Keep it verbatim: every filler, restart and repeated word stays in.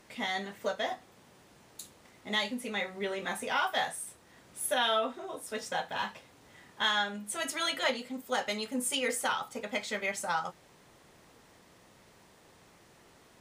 can flip it. And now you can see my really messy office. So we'll switch that back. Um, so it's really good. You can flip and you can see yourself. Take a picture of yourself.